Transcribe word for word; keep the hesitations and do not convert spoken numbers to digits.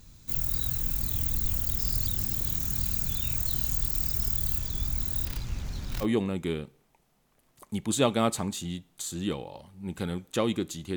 要用那个，你不是要跟他长期持有哦，你可能交易个几天